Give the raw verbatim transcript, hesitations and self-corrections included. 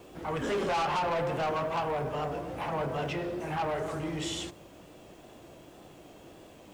I would think about how do I develop, how do I, bu how do I budget, and how do I produce